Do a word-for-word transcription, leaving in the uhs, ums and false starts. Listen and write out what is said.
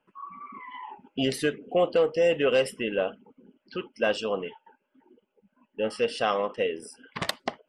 Il se contentait de rester là, toute la journée, dans ses charentaises.